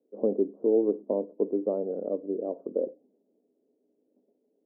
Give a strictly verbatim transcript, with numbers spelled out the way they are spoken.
appointed sole responsible designer of the alphabet.